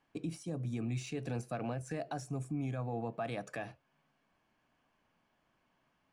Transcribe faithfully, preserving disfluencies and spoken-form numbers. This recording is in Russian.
и всеобъемлющая трансформация основ мирового порядка.